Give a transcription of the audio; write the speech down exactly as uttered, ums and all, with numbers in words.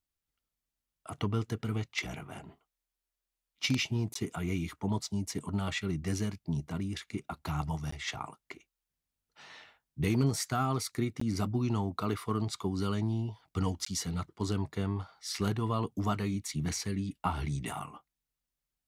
A to byl teprve červen. Číšníci a jejich pomocníci odnášeli dezertní talířky a kávové šálky. Damon stál skrytý za bujnou kalifornskou zelení, pnoucí se nad pozemkem, sledoval uvadající veselí a hlídal.